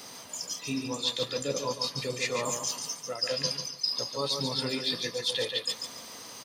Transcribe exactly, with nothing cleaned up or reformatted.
He was the brother of Joshua Barton, the first Missouri Secretary of State.